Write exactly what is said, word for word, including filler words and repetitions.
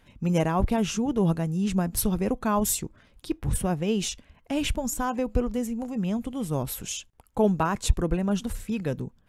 mineral que ajuda o organismo a absorver o cálcio, que, por sua vez, é responsável pelo desenvolvimento dos ossos. Combate problemas do fígado.